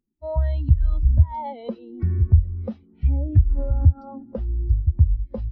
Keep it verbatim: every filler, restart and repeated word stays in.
When you say, hey girl,